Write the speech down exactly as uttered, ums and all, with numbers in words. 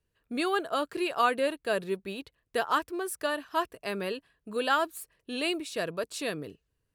میٚون أخری آرڈر کر رِپیٖٹ تہٕ اتھ مَنٛز کر ہتھ ایم اٮ۪ل گلابس لیٚنٛبۍ شربت شٲمِل۔